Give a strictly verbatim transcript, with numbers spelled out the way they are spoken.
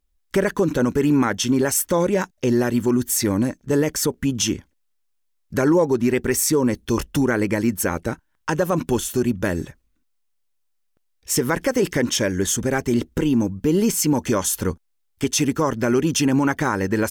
che raccontano per immagini la storia e la rivoluzione dell'ex O P G, da luogo di repressione e tortura legalizzata ad avamposto ribelle. Se varcate il cancello e superate il primo bellissimo chiostro che ci ricorda l'origine monacale della